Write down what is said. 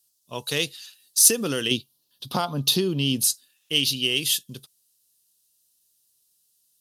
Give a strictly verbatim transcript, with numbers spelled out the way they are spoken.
Okay. Similarly, Department two needs eighty-eight.